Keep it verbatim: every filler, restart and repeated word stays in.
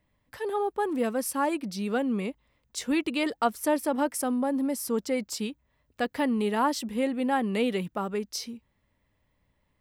जखन हम अपन व्यावसायिक जीवनमे छूटि गेल अवसरसभक सम्बन्धमे सोचैत छी तखन निराश भेल बिना नहि रहि पबैत छी।